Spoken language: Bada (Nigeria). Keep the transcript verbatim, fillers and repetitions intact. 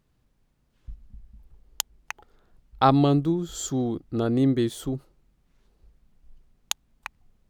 Amandu su nanimbe su.